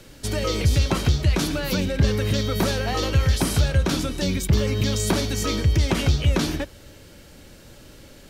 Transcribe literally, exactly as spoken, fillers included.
Ik neem maar de tekst mee. Vele lettergrepen verder. Verder dus een tegenspreker. Zweten zich de tering in.